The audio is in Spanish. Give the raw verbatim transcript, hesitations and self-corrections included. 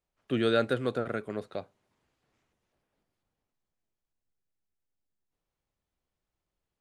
tu yo de antes no te reconozca.